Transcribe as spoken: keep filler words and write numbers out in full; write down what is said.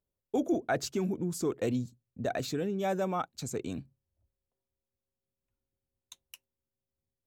Uku a cikin huɗu sau ɗari da ashirin ya zama casa'in.